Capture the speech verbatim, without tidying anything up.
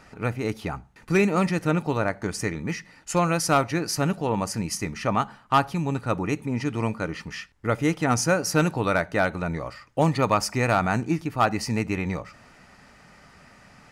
Rafi Ekyan. Play'in önce tanık olarak gösterilmiş, sonra savcı sanık olmasını istemiş ama hakim bunu kabul etmeyince durum karışmış. Rafi Ekyan ise sanık olarak yargılanıyor. Onca baskıya rağmen ilk ifadesine direniyor.